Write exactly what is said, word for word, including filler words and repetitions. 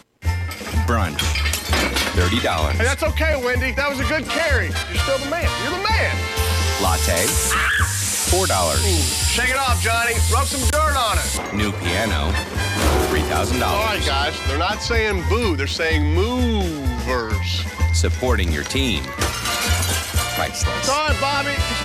Brunch, thirty dollars. Hey, that's okay, Wendy. That was a good carry. You're still the man. You're the man. Latte, four dollars. Ooh, shake it off, Johnny. Rub some dirt on it. New piano, three thousand dollars. All right, guys. They're not saying boo. They're saying movers. Supporting your team. Priceless. It's all right, Bobby. Just